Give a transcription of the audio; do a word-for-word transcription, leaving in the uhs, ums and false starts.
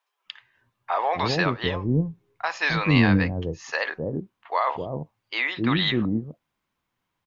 Avant de Avant de servir, servir, assaisonner assaisonner avec avec sel, sel, poivre poivre et huile et huile d'olive. d'olive.